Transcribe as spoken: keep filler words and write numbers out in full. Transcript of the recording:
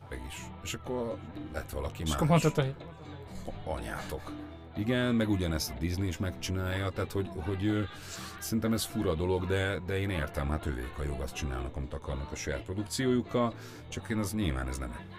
Meg is. És akkor lett valaki és más. És akkor mondtad, hogy... Anyátok. Igen, meg ugyanezt a Disney is megcsinálja, tehát hogy, hogy szerintem ez fura dolog, de, de én értem, hát ővék a jog, azt csinálnak, amit akarnak a saját produkciójukkal, csak én az nyilván ez nem